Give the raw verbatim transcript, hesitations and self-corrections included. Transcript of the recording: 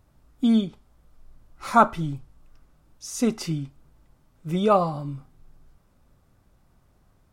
E. Happy. City. The arm.